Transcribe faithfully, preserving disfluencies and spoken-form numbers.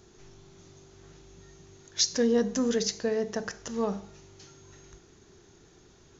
что я дурочка это кто